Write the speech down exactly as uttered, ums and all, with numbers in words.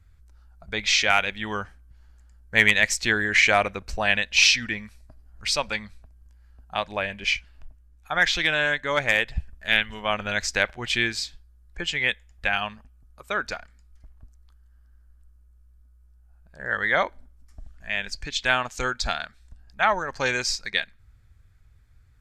a big shot. If you were maybe an exterior shot of the planet shooting or something outlandish. I'm actually going to go ahead and move on to the next step, which is pitching it down a third time. There we go. And it's pitched down a third time. Now we're going to play this again.